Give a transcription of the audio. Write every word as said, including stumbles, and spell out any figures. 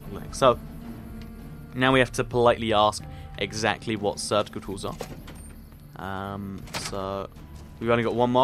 So, now we have to politely ask exactly what surgical tools are. Um, so, we've only got one more.